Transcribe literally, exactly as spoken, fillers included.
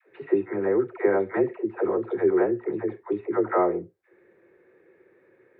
Piseliikmeline juht keeras Metskitsalu otsuse sõidu vältimiseks bussiga kraavi.